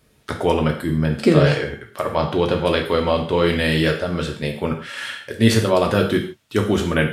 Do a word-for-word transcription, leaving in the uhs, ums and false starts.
kolmekymmentä Kyllä. tai varmaan tuotevalikoima on toinen ja tämmöiset, niin kun, että niissä tavallaan täytyy joku semmoinen